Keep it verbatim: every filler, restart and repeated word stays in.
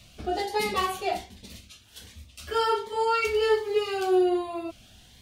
Put the toy in basket. Good boy, Blue Blue.